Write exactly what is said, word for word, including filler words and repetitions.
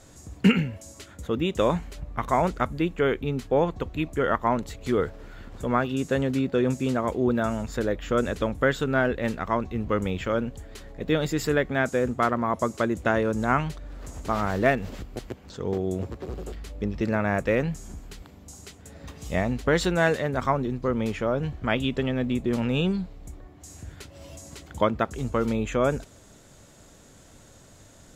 So dito, account, update your info to keep your account secure. So makikita nyo dito yung pinakaunang selection, itong personal and account information. Ito yung isi-select natin para makapagpalit tayo ng pangalan. So pindutin lang natin. Yan, personal and account information. Makikita nyo na dito yung name, contact information,